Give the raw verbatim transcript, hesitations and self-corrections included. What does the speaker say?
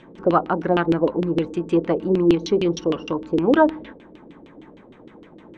аграрного университета имени Череншова Шолтимура